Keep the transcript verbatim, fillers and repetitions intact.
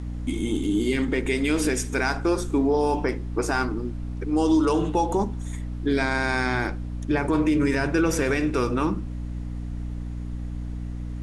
y, y en pequeños estratos tuvo, o sea, moduló un poco la, la continuidad de los eventos, ¿no?